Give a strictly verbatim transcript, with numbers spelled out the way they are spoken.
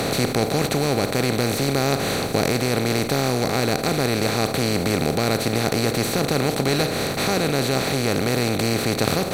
تيبو كورتوا وكريم بنزيما وإيدير ميليتاو على أمل اللحاق بالمباراة النهائية السبت المقبل حال نجاح الميرينغي في تخطي